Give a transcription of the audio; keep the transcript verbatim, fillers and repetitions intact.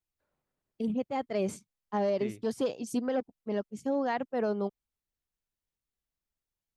El G T A tres, a ver, Sí. yo sí, sí me lo, me lo quise jugar, pero no,